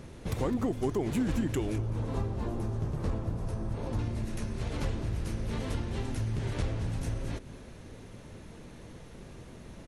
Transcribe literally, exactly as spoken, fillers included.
团购活动预定中。